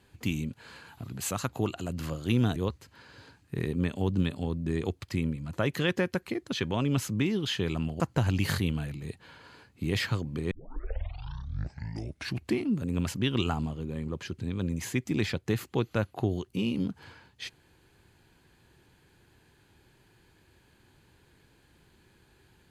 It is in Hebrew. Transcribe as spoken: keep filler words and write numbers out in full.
אבל בסך הכל על הדברים להיות מאוד מאוד אופטימיים. אתה הקראת את הקטע שבו אני מסביר שלמרות התהליכים האלה, יש הרבה לא פשוטים, ואני גם מסביר למה רגעים לא פשוטים, ואני ניסיתי לשתף פה את הקוראים ש...